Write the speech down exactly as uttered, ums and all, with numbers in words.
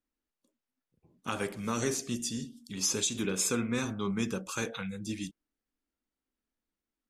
Avec Mare Smithii, il s'agit de la seule mer nommée d'après un individu.